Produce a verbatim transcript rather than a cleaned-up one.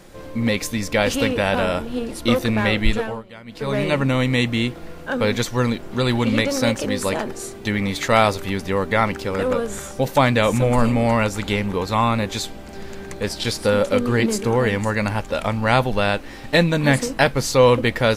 makes these guys he, think that uh, um, Ethan may be the origami killer. You never know, he may be, um, but it just really, really wouldn't make sense make if he's like sense. doing these trials if he was the origami killer. It but we'll find out more and more as the game goes on. It just, it's just a, a great story, and we're gonna have to unravel that in the next episode because.